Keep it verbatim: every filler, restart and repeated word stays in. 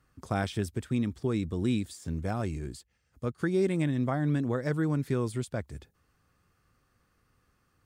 clashes between employee beliefs and values, but creating an environment where everyone feels respected.